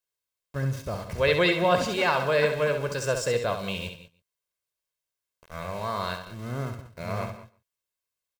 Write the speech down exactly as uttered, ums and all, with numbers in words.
We're in stock. Wait, wait, what? Yeah, what, what, what does that say about me? Not a lot. Yeah. Oh.